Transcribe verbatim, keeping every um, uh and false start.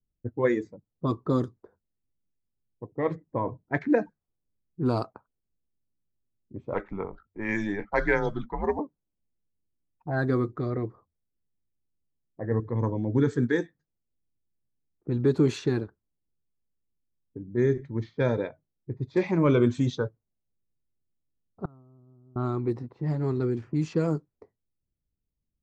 كويسة. فكرت. فكرت. طب أكلة؟ لا. مش أكلة. إيه، حاجة بالكهرباء؟ حاجة بالكهرباء. حاجة بالكهرباء موجودة في البيت. في البيت والشارع. في البيت والشارع. بتتشحن ولا بالفيشة؟ آه بتتشحن ولا بالفيشة؟